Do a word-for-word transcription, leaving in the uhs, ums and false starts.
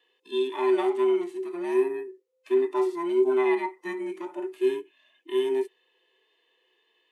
Y además yo no necesito que me, que me pases a ninguna área técnica porque en